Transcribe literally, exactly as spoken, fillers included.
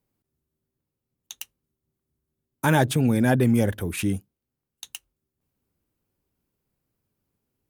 Ana cin waina da miyar taushe.